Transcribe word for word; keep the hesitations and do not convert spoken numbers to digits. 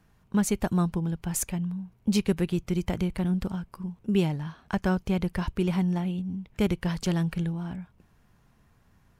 masih tak mampu melepaskanmu. Jika begitu ditakdirkan untuk aku, biarlah. Atau tiadakah pilihan lain? Tiadakah jalan keluar?